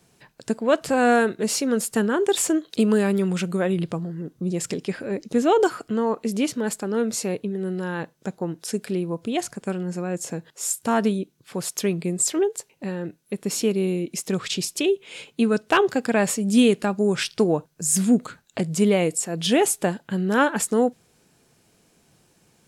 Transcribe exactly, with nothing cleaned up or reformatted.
Так вот, Симон Стэн Андерсон, и мы о нем уже говорили, по-моему, в нескольких эпизодах, но здесь мы остановимся именно на таком цикле его пьес, который называется «Study for String Instrument». Это серия из трех частей, и вот там как раз идея того, что звук отделяется от жеста, она основа